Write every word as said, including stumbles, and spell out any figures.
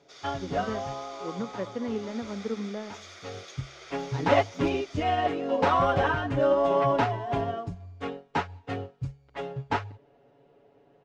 விடுங்க. ஒண்ணும் பிரச்சனை இல்லன்னு வந்துரும்ல. Let me tell you all I know.